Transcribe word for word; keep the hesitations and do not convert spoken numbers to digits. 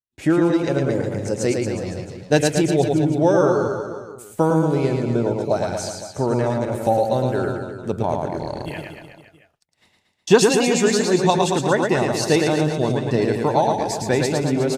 purely in Americans, that's eight million. That's people who were firmly in the middle class who are now going to fall under the poverty line. Yeah. Just the News recently published a breakdown of state unemployment data for August based on U S